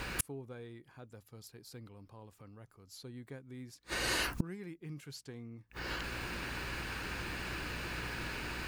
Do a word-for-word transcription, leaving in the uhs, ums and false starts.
before they had their first hit single on Parlophone Records. So you get these really interesting